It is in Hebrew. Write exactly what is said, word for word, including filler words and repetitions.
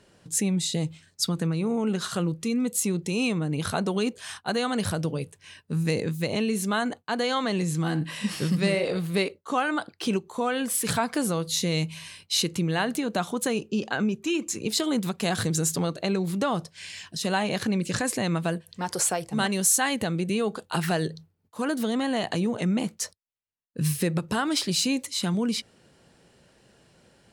רוצים ש... זאת אומרת, הם היו לחלוטין מציאותיים, אני חד הורית, עד היום אני חד הורית, ו- ואין לי זמן, עד היום אין לי זמן, ו- וכל, כאילו כל שיחה כזאת, ש- שתמללתי אותה החוצה, היא, היא אמיתית, אי אפשר להתווכח עם זה, זאת אומרת, אלה עובדות, השאלה היא איך אני מתייחס להם, אבל... מה את עושה איתם? מה אני עושה איתם, בדיוק, אבל כל הדברים האלה היו אמת, ובפעם השלישית שאמרו לי,